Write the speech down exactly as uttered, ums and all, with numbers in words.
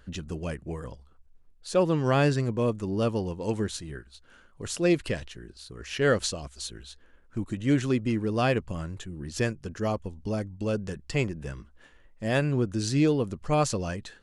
of the white world, seldom rising above the level of overseers or slave catchers or sheriff's officers, who could usually be relied upon to resent the drop of black blood that tainted them, and, with the zeal of the proselyte,